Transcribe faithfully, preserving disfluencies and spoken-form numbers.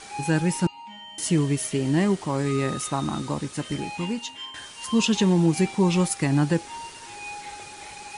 Za risaciju visine u kojoj je s vama Gorica Pilipović slušat ćemo muziku Josquina de